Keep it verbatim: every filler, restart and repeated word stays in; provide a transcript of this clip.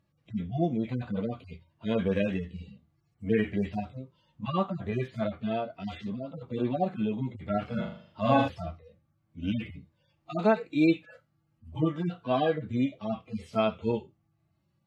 कि वो मीठा करवा के हमें विदाई देती है। मेरे प्रिय साथियों, माँ का ढेर सारा प्यार, आशीर्वाद और परिवार के लोगों की प्रार्थना हमारे साथ है, लेकिन अगर एक गोल्डन कार्ड भी आपके साथ हो